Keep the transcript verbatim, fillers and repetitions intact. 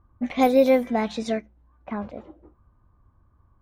Competitive matches are counted.